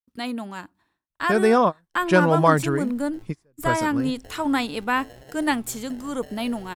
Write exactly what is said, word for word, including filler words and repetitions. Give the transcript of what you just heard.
नाय नङा आरो आं माबा मोनसे मोनगोन जाय आंनि थावनाय एबा गोनांथिजों गोरोबनाय नङा।